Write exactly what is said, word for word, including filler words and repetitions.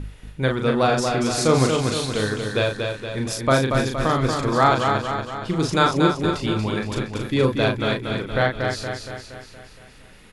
Nevertheless, he was so much disturbed that, in spite of his promise to Roger, he was not with the team when it took the field that night for the practice.